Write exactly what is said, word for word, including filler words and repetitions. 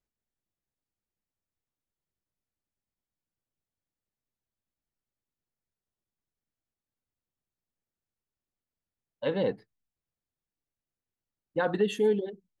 Evet. Ya bir de şöyle.